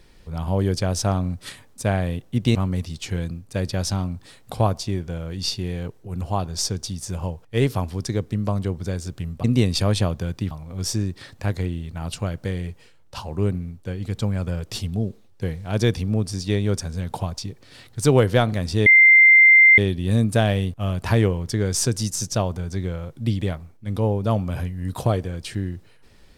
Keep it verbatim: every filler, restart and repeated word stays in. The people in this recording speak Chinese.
然后又加上在一点媒体圈，再加上跨界的一些文化的设计之后，哎，仿佛这个冰棒就不再是冰棒，点点小小的地方，而是它可以拿出来被讨论的一个重要的题目。对，而这个题目之间又产生了跨界。可是我也非常感谢李先生在呃，他有这个设计制造的这个力量，能够让我们很愉快的去